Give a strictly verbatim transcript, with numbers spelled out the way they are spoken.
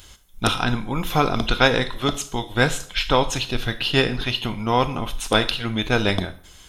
Nach einem Unfall am Dreieck Würzburg West staut sich der Verkehr in Richtung Norden auf zwei Kilometer Länge.